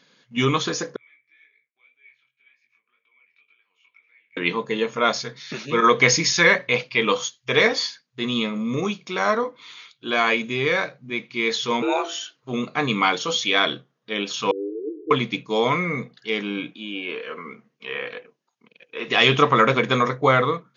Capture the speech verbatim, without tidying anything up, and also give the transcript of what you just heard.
Yo no sé exactamente cuál de esos tres, si fue Platón, Aristóteles o Sócrates, que dijo aquella frase, uh-huh. pero lo que sí sé es que los tres tenían muy claro la idea de que somos un animal social. El sol politicón, el, y eh, eh, hay otra palabra que ahorita no recuerdo,